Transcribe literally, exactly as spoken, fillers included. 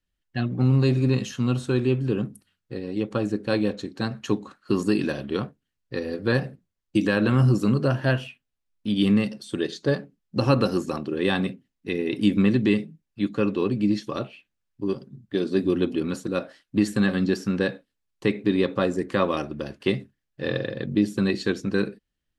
Yani bununla ilgili şunları söyleyebilirim. Ee, yapay zeka gerçekten çok hızlı ilerliyor. Ee, ve ilerleme hızını da her yeni süreçte daha da hızlandırıyor. Yani e, ivmeli bir yukarı doğru gidiş var. Bu gözle görülebiliyor. Mesela bir sene öncesinde tek bir yapay zeka vardı belki. Ee, bir sene içerisinde